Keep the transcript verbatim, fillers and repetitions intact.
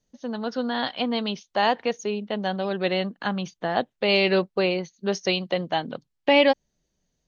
Tenemos una enemistad que estoy intentando volver en amistad, pero pues lo estoy intentando. Pero